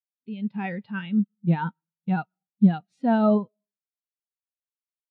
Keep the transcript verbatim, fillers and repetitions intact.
the entire time. Yeah. Yep. Yep. So